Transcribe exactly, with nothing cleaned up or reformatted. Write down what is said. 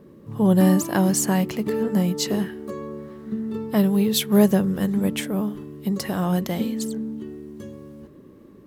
honors our cyclical nature and weaves rhythm and ritual into our days.